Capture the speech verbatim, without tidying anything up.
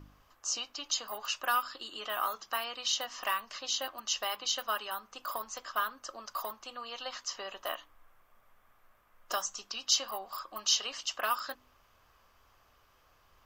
die süddeutsche Hochsprache in ihrer altbayerischen, fränkischen und schwäbischen Variante konsequent und kontinuierlich zu fördern. Dass die deutsche Hoch- und Schriftsprache